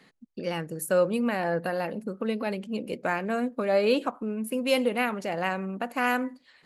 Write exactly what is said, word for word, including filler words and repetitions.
Chị làm từ sớm nhưng mà toàn làm những thứ không liên quan đến kinh nghiệm kế toán thôi. Hồi đấy học sinh viên đứa nào mà chả làm part time.